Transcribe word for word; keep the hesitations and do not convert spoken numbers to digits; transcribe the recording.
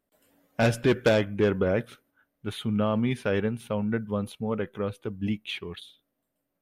As they packed their bags, the tsunami sirens sounded once more across the bleak shores.